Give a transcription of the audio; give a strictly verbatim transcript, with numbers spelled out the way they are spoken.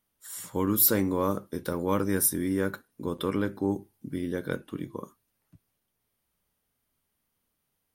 Foruzaingoa eta Guardia Zibilak gotorleku bilakaturikoa.